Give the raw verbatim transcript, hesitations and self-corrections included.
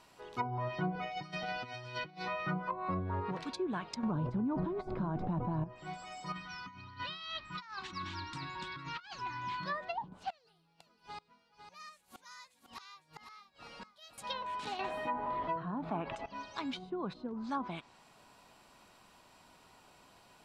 What would you like to write on your postcard, Peppa? Perfect. I'm sure she'll love it.